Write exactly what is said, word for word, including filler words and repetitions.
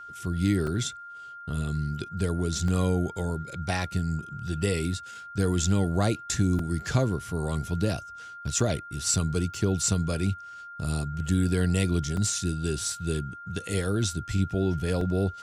for years. Um, there was no, or back in the days, there was no right to recover for wrongful death. That's right. If somebody killed somebody uh, due to their negligence, this the the heirs, the people available